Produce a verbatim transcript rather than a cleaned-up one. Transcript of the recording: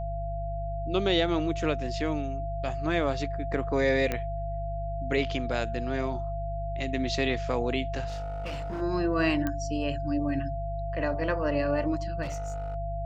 no me llaman mucho la atención las nuevas, así que creo que voy a ver Breaking Bad de nuevo. Es de mis series favoritas. Es muy buena, sí, es muy buena. Creo que la podría ver muchas veces.